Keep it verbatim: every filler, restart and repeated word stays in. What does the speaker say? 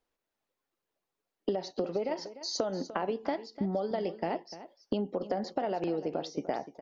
Les torberes són hàbitats molt delicats importants per a la biodiversitat.